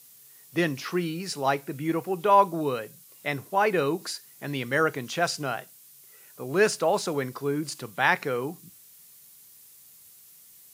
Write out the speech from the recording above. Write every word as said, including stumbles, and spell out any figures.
Then trees like the beautiful dogwood and white oaks and the American chestnut. The list also includes tobacco,